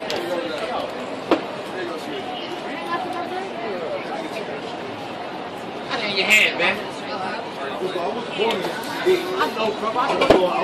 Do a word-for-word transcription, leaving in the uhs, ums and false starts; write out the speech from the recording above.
I in your hand, man. I know, bro. I know.